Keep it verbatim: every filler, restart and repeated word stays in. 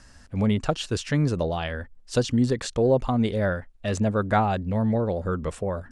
And when he touched the strings of the lyre, such music stole upon the air as never god nor mortal heard before.